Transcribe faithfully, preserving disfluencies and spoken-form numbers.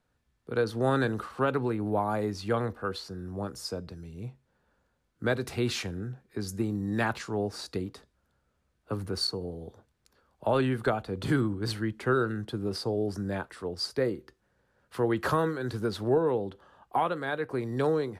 But as one incredibly wise young person once said to me, meditation is the natural state of the soul. All you've got to do is return to the soul's natural state. For we come into this world automatically knowing